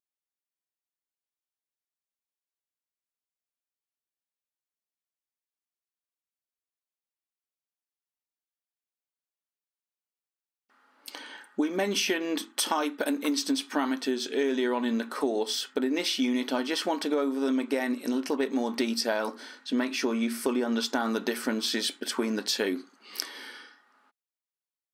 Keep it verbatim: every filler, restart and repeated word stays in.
We mentioned type and instance parameters earlier on in the course, but in this unit I just want to go over them again in a little bit more detail to make sure you fully understand the differences between the two.